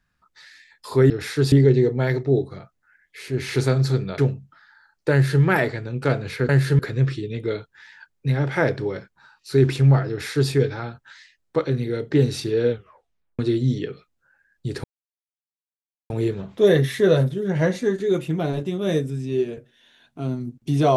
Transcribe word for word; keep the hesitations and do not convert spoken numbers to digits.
和是一个这个 MacBook 是十三寸的重，但是 Mac 能干的事，但是肯定比那个那个 iPad 多呀，所以平板就失去了它不那个便携这个意义了。你同同意吗？对，是的，就是还是这个平板的定位自己，嗯，比较。